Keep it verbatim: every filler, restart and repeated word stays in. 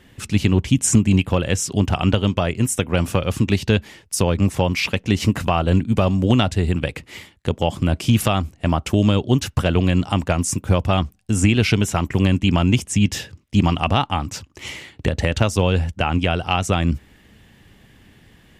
Schriftliche Notizen, die Nicole S. unter anderem bei Instagram veröffentlichte, zeugen von schrecklichen Qualen über Monate hinweg. Gebrochener Kiefer, Hämatome und Prellungen am ganzen Körper, seelische Misshandlungen, die man nicht sieht, die man aber ahnt. Der Täter soll Daniel A. sein.